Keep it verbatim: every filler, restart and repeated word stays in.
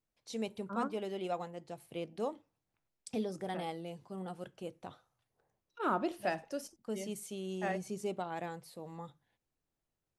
Ci metti un po' Ah, di olio d'oliva quando è già freddo e lo ok. sgranelli con una forchetta. Ah, perfetto, sì, Così sì. si, Ok. si separa, insomma.